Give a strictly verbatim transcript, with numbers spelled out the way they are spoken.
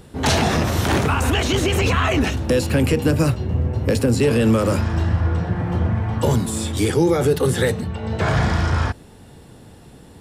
Was mischen Sie sich ein? Er ist kein Kidnapper. Er ist ein Serienmörder. Uns. Jehova wird uns retten.